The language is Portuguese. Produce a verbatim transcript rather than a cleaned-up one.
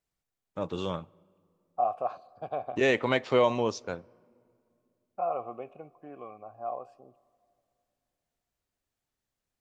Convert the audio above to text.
Não, tô zoando. Ah, tá. E aí, como é que foi o almoço, cara? Cara, foi bem tranquilo. Na real, assim,